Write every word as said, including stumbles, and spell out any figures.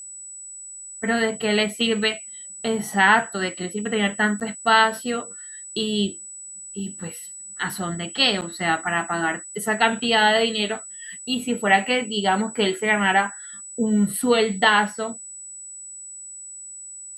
Pero ¿de qué le sirve? Exacto, ¿de qué le sirve tener tanto espacio y, y pues, ¿a son de qué? O sea, para pagar esa cantidad de dinero. Y si fuera que, digamos, que él se ganara un sueldazo,